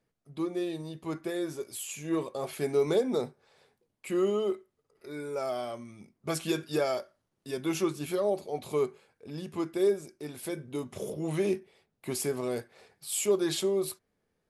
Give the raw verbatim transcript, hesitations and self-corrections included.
donner une hypothèse sur un phénomène que la... Parce qu'il y a, il y a, il y a deux choses différentes entre l'hypothèse et le fait de prouver que c'est vrai. Sur des choses